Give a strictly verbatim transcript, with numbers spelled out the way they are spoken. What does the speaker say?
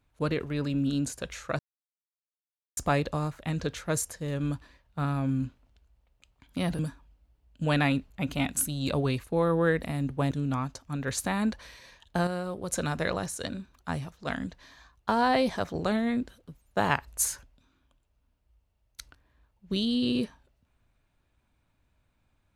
what it really means to trust spite off and to trust him um, and when I, I can't see a way forward and when I do not understand. Uh, what's another lesson I have learned? I have learned that we